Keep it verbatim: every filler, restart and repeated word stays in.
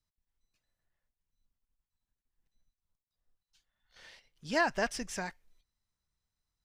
Yeah, that's exact.